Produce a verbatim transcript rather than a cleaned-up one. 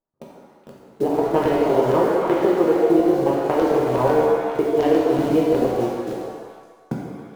La façana de cada nau és de cobertures emmarcades amb maó de clares línies de reflexió.